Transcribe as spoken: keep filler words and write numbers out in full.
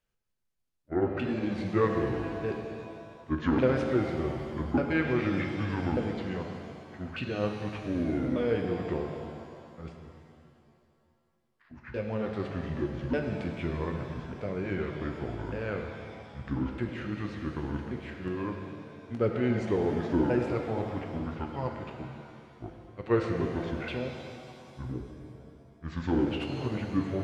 Rempli Zidane. Tu la respect Zidane. Ah mais moi j'ai plus de mal avec lui. Je trouve qu'il est un peu trop... Ouais, il est autant. Je trouve qu'il a moins la classe que Zidane. Zidane il était calme, il s'est parlé et après il était respectueux, je sais quelqu'un de respectueux. Mbappé il se la... Là il se la prend un peu trop, il se la prend un peu trop. Après c'est ma perception. Mais bon. Et c'est ça, je trouve que l'équipe de France